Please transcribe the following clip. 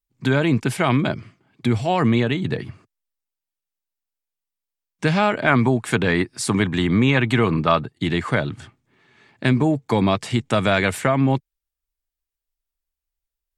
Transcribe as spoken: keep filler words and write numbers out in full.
Du är inte framme. Du har mer i dig. Det här är en bok för dig som vill bli mer grundad i dig själv. En bok om att hitta vägar framåt